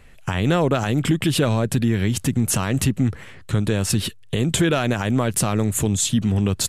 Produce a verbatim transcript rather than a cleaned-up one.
Einer oder ein Glücklicher heute die richtigen Zahlen tippen, könnte er sich entweder eine Einmalzahlung von siebenhundert